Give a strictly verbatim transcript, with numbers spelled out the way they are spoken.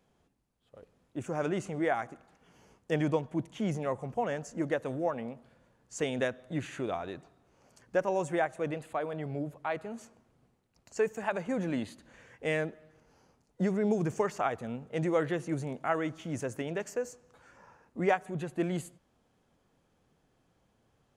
sorry, if you have a list in React and you don't put keys in your components, you get a warning saying that you should add it. That allows React to identify when you move items. So if you have a huge list and you remove the first item and you are just using array keys as the indexes, React will just delete